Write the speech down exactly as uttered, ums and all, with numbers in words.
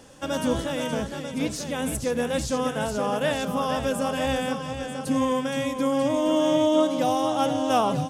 تو خیمه هیچ کس که دلشو نداره پا بذاره تو میدون. یا الله